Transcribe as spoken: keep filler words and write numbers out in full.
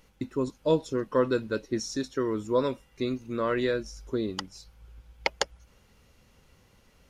It was also recorded that his sister was one of King Narya's queens.